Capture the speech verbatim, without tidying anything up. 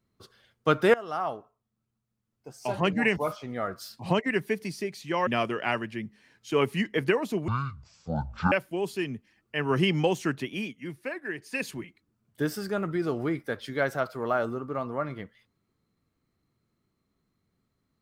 but they allow the second one hundred rushing yards, one hundred fifty-six yards. Now they're averaging. So if you if there was a week for Jeff Wilson and Raheem Mostert to eat, you figure it's this week. This is going to be the week that you guys have to rely a little bit on the running game.